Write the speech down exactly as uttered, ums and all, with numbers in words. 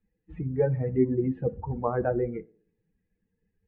Single handedly सबको मार डालेंगे।